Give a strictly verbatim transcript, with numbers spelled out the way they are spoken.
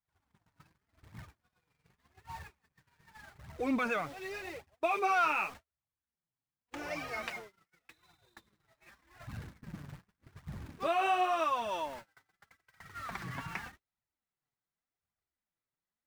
Un pase va. ¡Bomba! ¡Oh!